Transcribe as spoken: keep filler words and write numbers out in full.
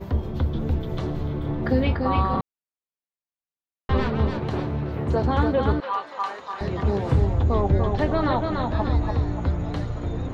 그러니까 진짜 사람들도 다 다니고 그러고 퇴근하고